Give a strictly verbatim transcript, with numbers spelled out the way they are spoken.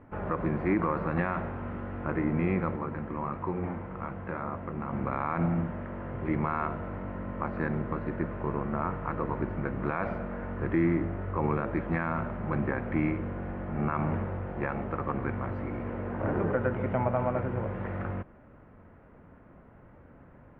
provinsi bahwasanya hari ini Kabupaten Tulungagung ada penambahan lima pasien positif corona atau COVID sembilan belas. Jadi kumulatifnya menjadi enam yang terkonfirmasi. Itu berada di kecamatan mana saja, Pak?